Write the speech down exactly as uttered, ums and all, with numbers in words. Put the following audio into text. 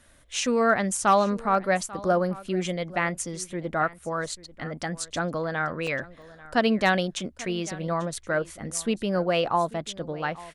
Sure and solemn progress, the glowing fusion advances through the dark forest and the dense jungle in our rear, cutting down ancient trees of enormous growth and sweeping away all vegetable life.